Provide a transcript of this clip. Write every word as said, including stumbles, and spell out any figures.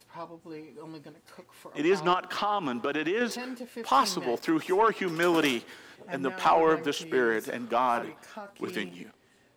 probably only going to cook for It is not common, but it is possible minutes. Through your humility and, and the power of the Spirit and God within you.